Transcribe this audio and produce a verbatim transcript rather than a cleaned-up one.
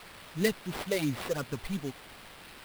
Let the slaves set up the people